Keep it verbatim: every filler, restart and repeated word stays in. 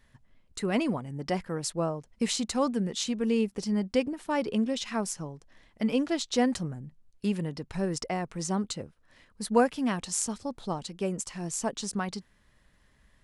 to anyone in the decorous world if she told them that she believed that in a dignified English household, an English gentleman, even a deposed heir presumptive, was working out a subtle plot against her such as might